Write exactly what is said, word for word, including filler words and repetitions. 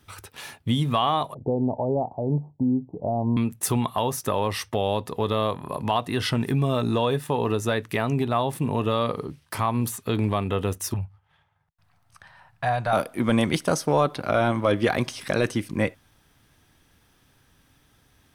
Wie war denn euer Einstieg ähm, zum Ausdauersport? Oder wart ihr schon immer Läufer oder seid gern gelaufen oder kam es irgendwann da dazu? Äh, da äh, übernehme ich das Wort, äh, weil wir eigentlich relativ ne